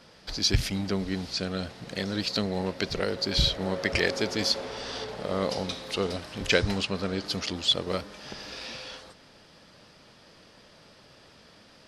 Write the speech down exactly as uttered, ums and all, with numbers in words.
Diese Findung in seiner Einrichtung, wo man betreut ist, wo man begleitet ist. Und entscheiden muss man dann nicht zum Schluss. Aber